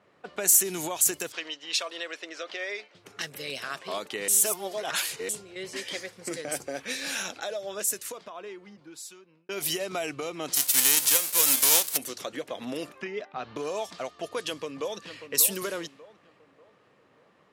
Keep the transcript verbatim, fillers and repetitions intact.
Passez nous voir cet après-midi. Charline, everything is okay? I'm very happy. Ok, ça bon, voilà. Music, everything's good. Alors, on va cette fois parler, oui, de ce neuvième album intitulé Jump on Board, qu'on peut traduire par monter à bord. Alors, pourquoi Jump on Board? Est-ce une nouvelle invitation?